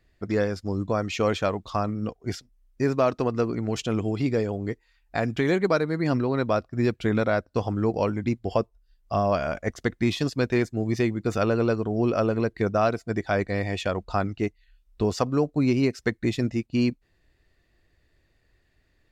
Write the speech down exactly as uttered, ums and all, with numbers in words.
दिया है इस मूवी को। I am sure Shahrukh Khan इस इस बार तो मतलब इमोशनल हो ही गए होंगे। एंड ट्रेलर के बारे में भी हम लोगों ने बात की थी, जब ट्रेलर आया तो हम लोग ऑलरेडी बहुत एक्सपेक्टेशंस uh, में थे इस मूवी से, बिकॉज अलग अलग रोल अलग अलग किरदार इसमें दिखाए गए हैं शाहरुख खान के। तो सब लोग को यही एक्सपेक्टेशन थी कि